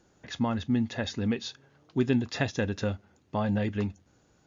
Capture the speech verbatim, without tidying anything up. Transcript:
max minus min test limits within the test editor by enabling